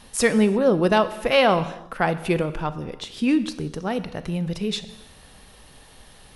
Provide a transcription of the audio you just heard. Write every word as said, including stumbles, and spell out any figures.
"Certainly will, without fail," cried Fyodor Pavlovitch, hugely delighted at the invitation.